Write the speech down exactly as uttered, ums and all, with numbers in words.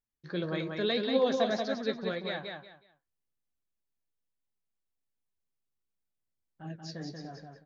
बिल्कुल भाई। तो लाइक वो सेमेस्टर ब्रेक हुआ है क्या? अच्छा अच्छा।